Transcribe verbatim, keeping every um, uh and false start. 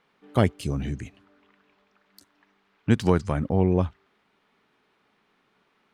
Kaikki on hyvin. Nyt voit vain olla